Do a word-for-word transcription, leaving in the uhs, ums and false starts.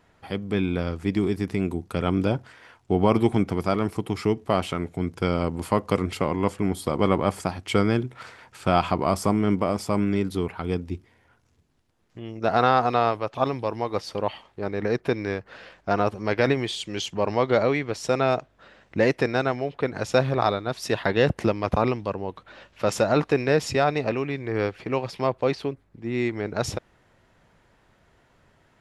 بحب الفيديو اديتنج والكلام ده. وبرضه كنت بتعلم فوتوشوب عشان كنت بفكر ان شاء الله في المستقبل ابقى افتح تشانل، فهبقى اصمم بقى صام نيلز والحاجات دي. مم، لا انا انا بتعلم برمجه الصراحه. يعني لقيت ان انا مجالي مش مش برمجه قوي، بس انا لقيت ان انا ممكن اسهل على نفسي حاجات لما اتعلم برمجه. فسالت الناس، يعني قالوا لي ان في لغه اسمها بايثون، دي من اسهل